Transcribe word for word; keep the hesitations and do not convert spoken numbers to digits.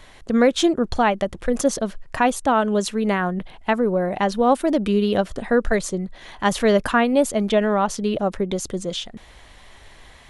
The merchant replied that the princess of Khaistan was renowned everywhere, as well for the beauty of her person as for the kindness and generosity of her disposition.